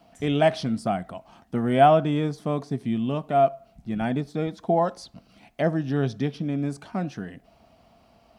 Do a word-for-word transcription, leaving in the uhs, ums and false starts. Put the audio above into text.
election cycle. The reality is, folks, if you look up United States courts, every jurisdiction in this country